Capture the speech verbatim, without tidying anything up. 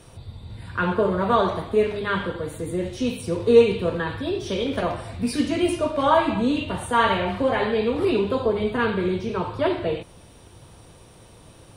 Ancora una volta, terminato questo esercizio e ritornati in centro, vi suggerisco poi di passare ancora almeno un minuto con entrambe le ginocchia al petto